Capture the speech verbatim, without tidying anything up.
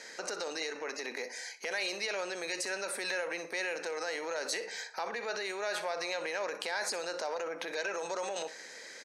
அர்த்தத்தை வந்து ஏற்படுத்தியிருக்கு. ஏன்னா இந்தியாவில் வந்து மிகச்சிறந்த ஃபீல்டர் அப்படின்னு பேர் எடுத்தவர் தான் யுவராஜ். அப்படி பார்த்தா யுவராஜ் பார்த்தீங்க அப்படின்னா ஒரு கேட்சை வந்து தவற விட்டுருக்காரு. ரொம்ப ரொம்ப